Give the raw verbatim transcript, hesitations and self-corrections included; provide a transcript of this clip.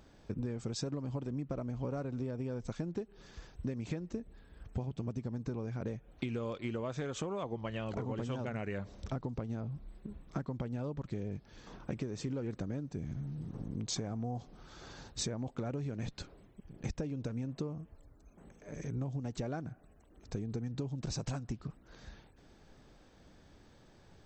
de ofrecer lo mejor de mí para mejorar el día a día de esta gente, de mi gente, pues automáticamente lo dejaré. ¿Y lo, y lo va a hacer solo o acompañado por Coalición Canaria? Acompañado. Acompañado porque hay que decirlo abiertamente. Seamos, seamos claros y honestos. Este ayuntamiento eh, no es una chalana. Este ayuntamiento es un transatlántico.